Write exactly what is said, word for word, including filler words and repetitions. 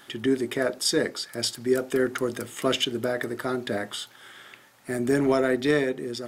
to do the cat six. It has to be up there toward the flush to the back of the contacts. And then what I did is